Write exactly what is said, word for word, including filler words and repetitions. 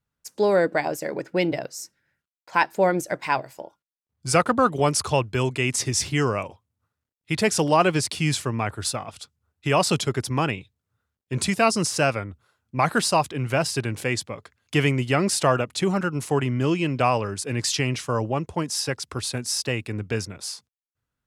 Explorer browser with Windows. Platforms are powerful. Zuckerberg once called Bill Gates his hero. He takes a lot of his cues from Microsoft. He also took its money. In two thousand seven, Microsoft invested in Facebook, giving the young startup two hundred forty million dollars in exchange for a one point six percent stake in the business.